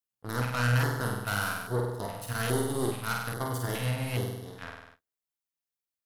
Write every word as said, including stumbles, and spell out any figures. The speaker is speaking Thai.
น้ำปานะต่างๆพวกของใช้ที่พระจะต้องใช้แน่ๆนะครับ